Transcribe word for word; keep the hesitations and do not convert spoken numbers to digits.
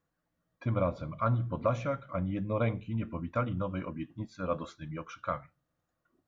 "Tym razem ani Podlasiak, ani Jednoręki nie powitali nowej obietnicy radosnymi okrzykami."